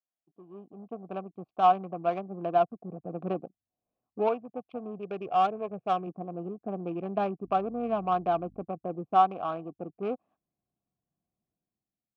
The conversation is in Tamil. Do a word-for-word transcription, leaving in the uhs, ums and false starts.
இன்று முதலமைச்சர் ஸ்டாலினிடம் வழங்கவுள்ளதாக கூறப்படுகிறது. ஓய்வு பெற்ற நீதிபதி ஆறுமுகசாமி தலைமையில் கடந்த இரண்டாயிரத்தி பதினேழாம் ஆண்டு அமைக்கப்பட்ட விசாரணை ஆணையத்திற்கு